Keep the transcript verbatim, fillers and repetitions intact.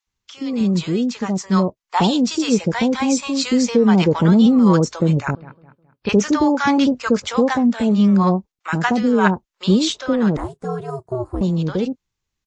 きゅうねんじゅういちがつの第一次世界大戦終戦までこの任務を務めた。鉄道管理局長官退任後、マカドゥは民主党の大統領候補に二度立